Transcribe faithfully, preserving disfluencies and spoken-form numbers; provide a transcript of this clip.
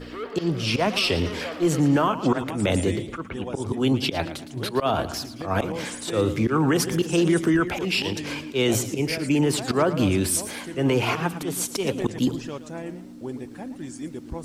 Injection is not recommended for people who inject drugs, all right? So if your risk behavior for your patient is intravenous drug use, then they have to stick with the...